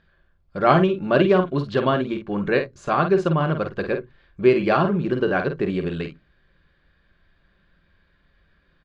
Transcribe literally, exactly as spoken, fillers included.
ராணி Mariam உஸ் ஜமானியை போன்ற சாகசமான வர்த்தகர் வேறு யாரும் இருந்ததாக தெரியவில்லை.